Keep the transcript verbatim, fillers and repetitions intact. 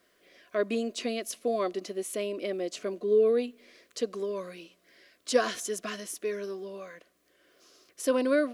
are being transformed into the same image from glory to glory, just as by the Spirit of the Lord. So when we're